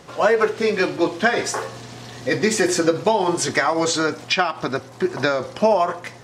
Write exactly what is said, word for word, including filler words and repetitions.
Everything of good taste. And this is the bones. I was uh, chop the the pork